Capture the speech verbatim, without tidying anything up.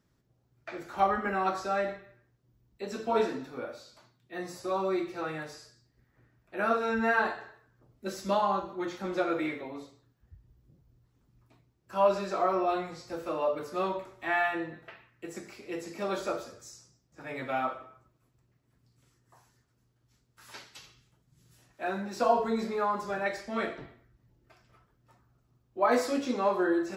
with carbon monoxide, it's a poison to us and slowly killing us. And other than that, the smog which comes out of vehicles causes our lungs to fill up with smoke, and it's a, it's a killer substance to think about. And this all brings me on to my next point. Why switching over to